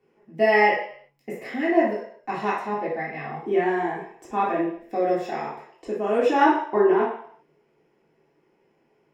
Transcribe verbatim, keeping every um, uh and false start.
that is kind of a hot topic right now. Yeah, it's popping. Photoshop. To Photoshop or not?